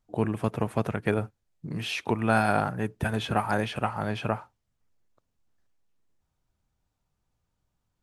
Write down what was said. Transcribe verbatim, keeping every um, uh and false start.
كل فترة وفترة كده، مش كلها ندي هنشرح هنشرح هنشرح.